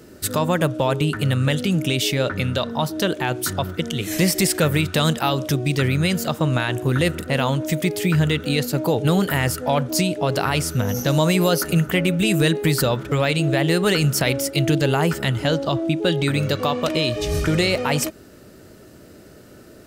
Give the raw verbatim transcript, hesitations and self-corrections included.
discovered a body in a melting glacier in the Austral Alps of Italy. This discovery turned out to be the remains of a man who lived around fifty-three hundred years ago, known as Otzi or the Iceman. The mummy was incredibly well preserved, providing valuable insights into the life and health of people during the Copper Age. Today, ice